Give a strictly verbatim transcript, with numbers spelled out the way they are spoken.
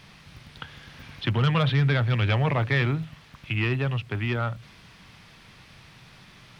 Si ponemos la siguiente canción, nos llamó Raquel y ella nos pedía